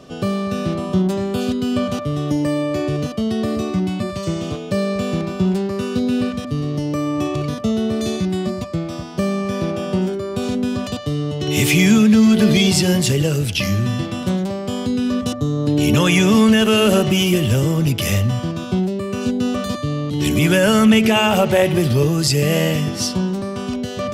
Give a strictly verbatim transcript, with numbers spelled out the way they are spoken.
If you knew the reasons I loved you, you know you'll never be alone again. And we will make our bed with roses